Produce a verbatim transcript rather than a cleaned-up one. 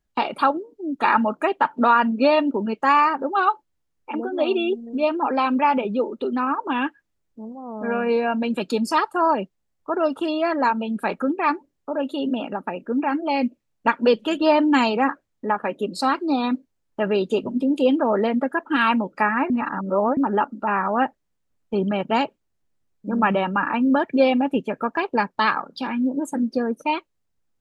hệ thống, cả một cái tập đoàn game của người ta đúng không? Em cứ Đúng nghĩ đi, rồi, game họ làm ra để dụ tụi nó mà. đúng rồi. Rồi ờ, mình phải kiểm soát thôi. Có đôi khi á, là mình phải cứng rắn, có đôi khi mẹ là phải cứng rắn lên. Đặc biệt cái game này đó là phải kiểm soát nha em. Tại vì chị cũng chứng kiến rồi, lên tới cấp hai một cái ngạm rối mà lậm vào á thì mệt đấy. Ừ. Nhưng mà để mà anh bớt game á thì chỉ có cách là tạo cho anh những cái sân chơi khác.